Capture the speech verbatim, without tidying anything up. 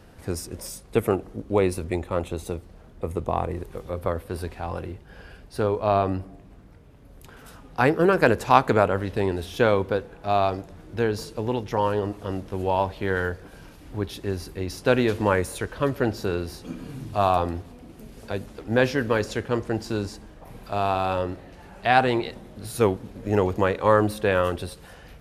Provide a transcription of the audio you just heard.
because it's different ways of being conscious of, of the body, of our physicality. So um, I'm not going to talk about everything in the show, but um, there's a little drawing on, on the wall here, which is a study of my circumferences. Um, I measured my circumferences, um, adding, so, you know, with my arms down, just